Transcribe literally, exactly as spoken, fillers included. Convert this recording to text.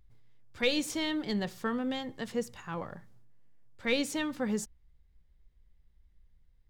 Praise him in the firmament of his power. Praise him for his